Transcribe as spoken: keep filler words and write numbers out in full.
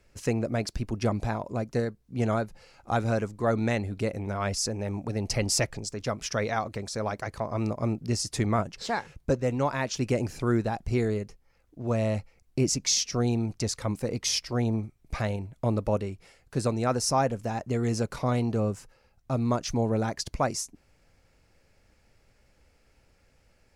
thing that makes people jump out. Like the, you know, I've I've heard of grown men who get in the ice and then within ten seconds they jump straight out again because they're like, I can't, I'm not, I'm, this is too much. Sure. But they're not actually getting through that period where it's extreme discomfort, extreme pain on the body. Because on the other side of that, there is a kind of a much more relaxed place.